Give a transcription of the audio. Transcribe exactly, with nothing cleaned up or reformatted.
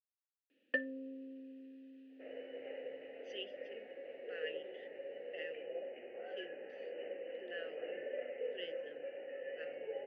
Teitl, baich, bewn, piws, pnawn, rhythm, fawr.